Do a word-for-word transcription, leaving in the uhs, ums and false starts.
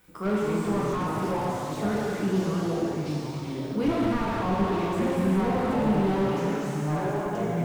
grocery store, hospital, church, or even school. We don't have all the answers, nor do we know